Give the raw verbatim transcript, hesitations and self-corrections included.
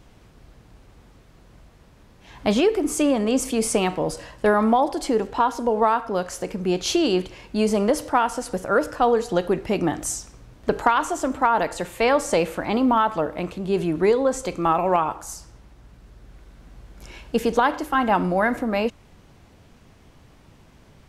As you can see in these few samples, there are a multitude of possible rock looks that can be achieved using this process with Earth Colors liquid pigments. The process and products are fail-safe for any modeler and can give you realistic model rocks. If you'd like to find out more information